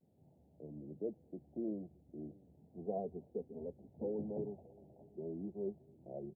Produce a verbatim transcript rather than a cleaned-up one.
And the Event sixteen is designed to set an electric towing motor very easily. Uh, you